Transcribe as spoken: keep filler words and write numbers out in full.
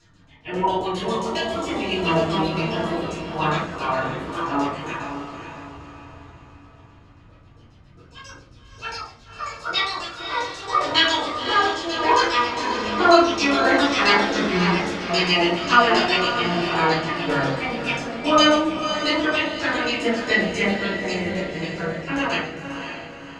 And we'll, we'll, we'll continue to watch our, our well, the different, it's been different things in different times.